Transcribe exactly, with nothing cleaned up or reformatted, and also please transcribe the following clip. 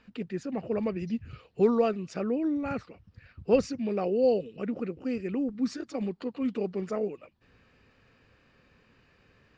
ketese magolo a mabedi go lwantsha le o latlhwa go se molaong wa dikgwerekgwere le go busetsa motlotlo ditoropong tsa rona.